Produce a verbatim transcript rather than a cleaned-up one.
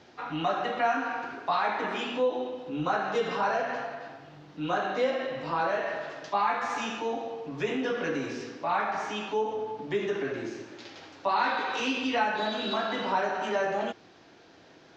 मध्य प्रांत, part B को मध्य भारत, मध्य Bharat, part सी को विंध्य प्रदेश, पार्ट सी को विंध्य प्रदेश। पार्ट ए की राजधानी, मध्य भारत की राजधानी